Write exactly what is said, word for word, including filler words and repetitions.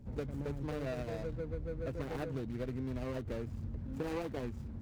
That's, that's my, uh, that's my ad lib. You gotta give me an alright, guys. Say alright, guys.